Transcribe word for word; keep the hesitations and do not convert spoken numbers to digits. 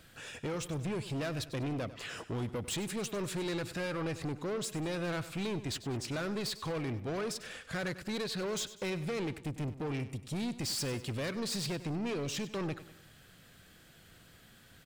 Έως το δύο χιλιάδες πενήντα. Ο υποψήφιος των φιλελευθέρων εθνικών στην έδρα Φλίν της Κουινσλάνδης, Colin Boyce, χαρακτήρισε ως ευέλικτη την πολιτική της κυβέρνησης για τη μείωση των εκπαιδευτικών